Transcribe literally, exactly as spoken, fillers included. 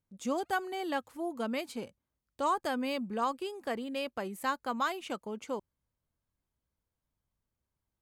જો તમને લખવું ગમે છે, તો તમે બ્લોગિંગ કરીને પૈસા કમાઈ શકો છો.